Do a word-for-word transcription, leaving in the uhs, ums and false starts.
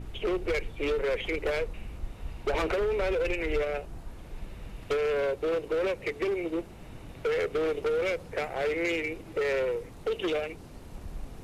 soo gaarsiiyo raashinkaas waxaan kaloo mahad celinayaa dowlad goboleedka galmudug dowlad goboleedka aymiin puntland